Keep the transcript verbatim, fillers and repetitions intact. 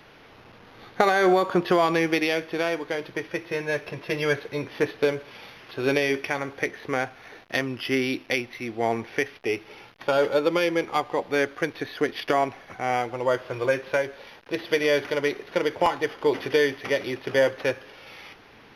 Hello, welcome to our new video. Today we're going to be fitting the continuous ink system to the new Canon Pixma M G eighty-one fifty. So at the moment I've got the printer switched on. uh, I'm going to open the lid. So this video is going to be it's going to be quite difficult to do to get you to be able to